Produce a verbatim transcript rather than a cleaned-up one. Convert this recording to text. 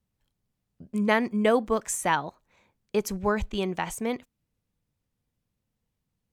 None, no books sell. It's worth the investment.